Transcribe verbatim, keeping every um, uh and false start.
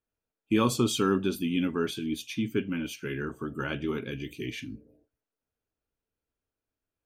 He also served as the university's chief administrator for graduate education.